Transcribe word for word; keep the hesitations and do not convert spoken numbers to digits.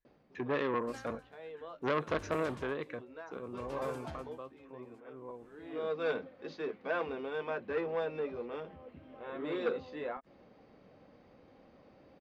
ابتدائي والرسامة زي ما قلت لك، سنة ابتدائي كانت اللي هو الحاجات بقى الطفولة حلوة. You know what I'm saying? This shit family, man. My day one nigga, man. I mean, shit.